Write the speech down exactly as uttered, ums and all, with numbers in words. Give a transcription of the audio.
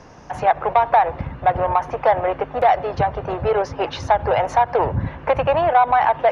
nasihat perubatan bagi memastikan mereka tidak dijangkiti virus H satu N satu. Ketika ini ramai atlet